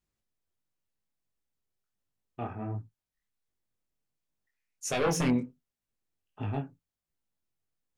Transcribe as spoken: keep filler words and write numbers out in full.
Ajá. ¿Sabes en... Ajá.